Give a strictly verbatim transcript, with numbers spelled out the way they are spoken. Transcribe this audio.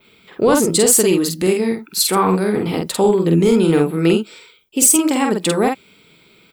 It wasn't just that he was bigger, stronger, and had total dominion over me. He seemed to have a direct